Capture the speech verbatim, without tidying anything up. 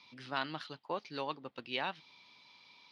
מגוון מחלקות, לא רק בפגייה.